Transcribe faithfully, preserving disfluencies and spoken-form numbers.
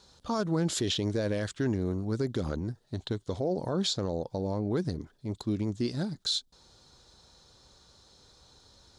Pod went fishing that afternoon with a gun and took the whole arsenal along with him, including the axe.